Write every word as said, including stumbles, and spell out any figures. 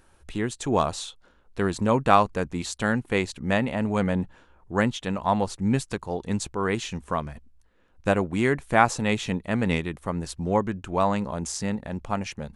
appears to us, there is no doubt that these stern-faced men and women wrenched an almost mystical inspiration from it, that a weird fascination emanated from this morbid dwelling on sin and punishment.